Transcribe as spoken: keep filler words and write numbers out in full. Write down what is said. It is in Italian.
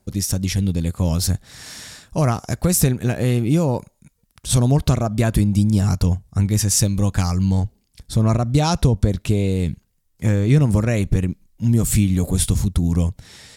ti sta dicendo delle cose. Ora, questo è, io sono molto arrabbiato e indignato, anche se sembro calmo. Sono arrabbiato perché eh, io non vorrei per un mio figlio questo futuro.